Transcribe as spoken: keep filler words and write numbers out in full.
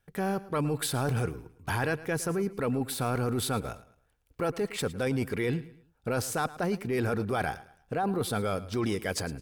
का प्रमुख सहरहरू भारतका सबै प्रमुख सहरहरूसँग प्रत्यक्ष दैनिक रेल र साप्ताहिक रेलहरूद्वारा राम्रोसँग जोडिएका छन्।